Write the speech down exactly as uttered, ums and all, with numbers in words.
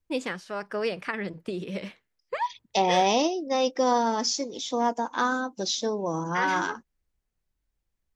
你想说狗眼看人低耶？哎，那个是你说的啊，不是我啊。啊。